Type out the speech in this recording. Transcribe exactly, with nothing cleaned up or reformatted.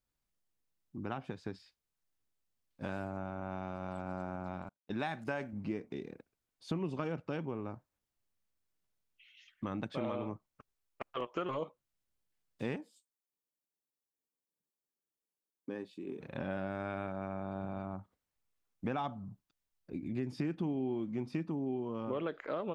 ما بيلعبش اساسي. آه... اللاعب ده ج... سنه صغير طيب ولا ما عندكش المعلومة؟ قلت له اهو. ايه ماشي. آه... بيلعب. جنسيته جنسيته آه، بقول لك اه